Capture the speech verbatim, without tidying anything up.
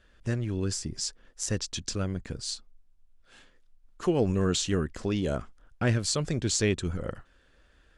Then Ulysses said to Telemachus, "Call nurse Euryclea. I have something to say to her."